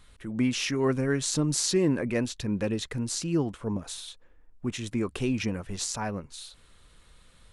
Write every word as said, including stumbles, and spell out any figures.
To be sure there is some sin against him that is concealed from us, which is the occasion of his silence.